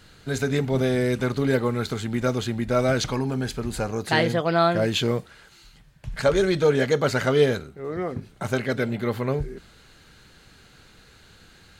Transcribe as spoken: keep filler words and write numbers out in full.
En este tiempo de tertulia con nuestros invitados e invitadas, Eskolumeme Esperuza Roche. Kaixo, Gonon. Kaixo. Javier Vitoria, ¿qué pasa, Javier? Gonon. Acércate al micrófono.